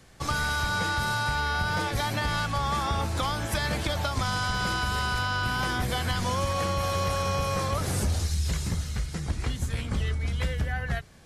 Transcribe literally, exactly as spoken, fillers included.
Ganamos con Sergio Tomás, ganamos.